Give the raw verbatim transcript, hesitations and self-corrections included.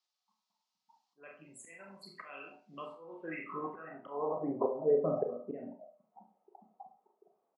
La quincena musical no solo se disfruta en todos los rincones de San Sebastián.